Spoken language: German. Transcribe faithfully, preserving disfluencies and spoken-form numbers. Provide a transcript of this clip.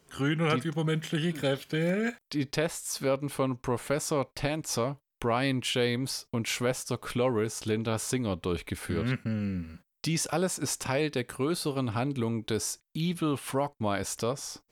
Grün und die, hat übermenschliche Kräfte. Die Tests werden von Professor Tanzer, Brian James und Schwester Cloris, Linda Singer, durchgeführt. Mhm. Dies alles ist Teil der größeren Handlung des Evil Frogmeisters,